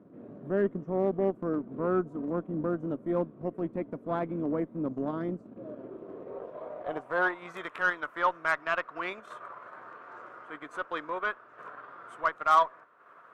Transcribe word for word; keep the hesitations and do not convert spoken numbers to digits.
very controllable for birds, working birds in the field. Hopefully take the flagging away from the blinds. And it's very easy to carry in the field. Magnetic wings, so you can simply move it, swipe it out,